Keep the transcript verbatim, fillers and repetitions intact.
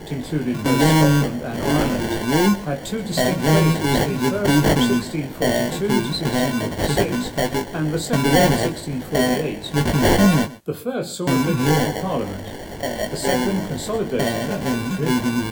included both Scotland and Ireland, had two distinct phases, the first from sixteen forty-two to sixteen forty-six, and the second from sixteen forty-eight. The first saw a victory in Parliament, the second consolidated that victory